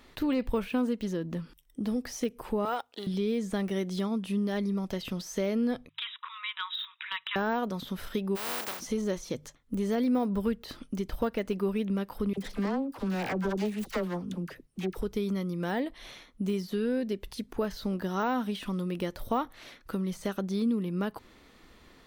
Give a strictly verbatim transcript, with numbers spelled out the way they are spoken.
tous les prochains épisodes. Donc c'est quoi les ingrédients d'une alimentation saine ? Qu'est-ce qu'on met dans son placard, dans son frigo, dans ses assiettes ? Des aliments bruts des trois catégories de macronutriments qu'on a abordés juste avant. Donc des protéines animales, des œufs, des petits poissons gras riches en oméga trois, comme les sardines ou les maquereaux.